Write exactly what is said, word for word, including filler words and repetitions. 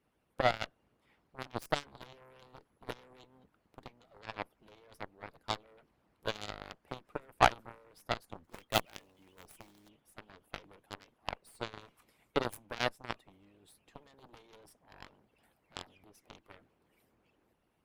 But when you start layering, layering, putting a lot of layers of red color, the paper fiber starts to break up and you will see some of the fiber coming out. So it is best not to use too many layers on um, this paper.